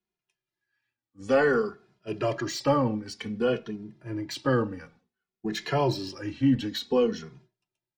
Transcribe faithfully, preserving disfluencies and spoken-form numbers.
There, a Doctor Stone is conducting an experiment, which causes a huge explosion.